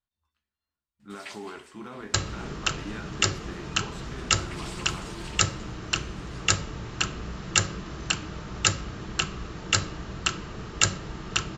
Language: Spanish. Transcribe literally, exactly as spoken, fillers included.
La cobertura vegetal varía desde bosques de matorral.